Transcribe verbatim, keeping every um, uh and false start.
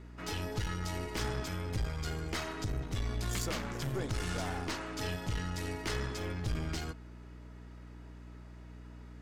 Something to think about.